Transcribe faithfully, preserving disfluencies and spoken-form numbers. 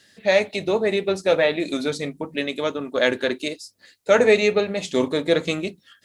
है कि दो वेरिएबल्स का वैल्यू यूजर्स इनपुट लेने के बाद उनको ऐड करके थर्ड वेरिएबल में स्टोर करके रखेंगे।